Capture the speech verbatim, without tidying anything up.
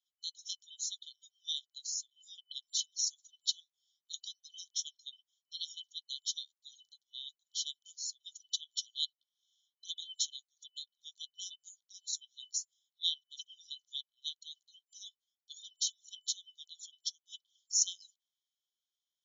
để thực hiện thông sự kiện năm ngoái từ sáu mươi đến chín mươi sáu phần trăm. Bên cạnh bán hàng truyền thống, tỷ lệ hàng Việt tại chợ có hàng tạp hóa cũng chiếm từ sáu mươi phần trăm trở lên. Theo ban chỉ đạo cuộc vận động Người Việt Nam for Consumers, nhằm đưa mua hàng Việt ngày càng tăng cao, có hơn chín mươi phần trăm người tiêu dùng cho biết sẽ